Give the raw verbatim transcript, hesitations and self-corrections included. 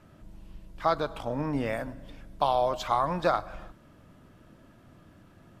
他的童年饱藏着